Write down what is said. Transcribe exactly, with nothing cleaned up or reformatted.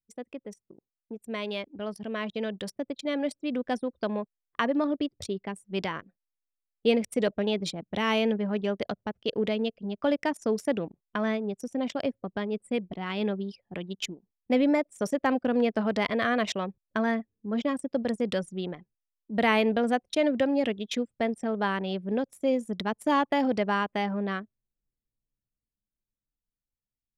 výsledky testů. Nicméně bylo shromážděno dostatečné množství důkazů k tomu, aby mohl být příkaz vydán. Jen chci doplnit, že Brian vyhodil ty odpadky údajně k několika sousedům, ale něco se našlo i v popelnici Brianových rodičů. Nevíme, co se tam kromě toho D N A našlo, ale možná se to brzy dozvíme. Brian byl zatčen v domě rodičů v Pensylvánii v noci z dvacátého devátého na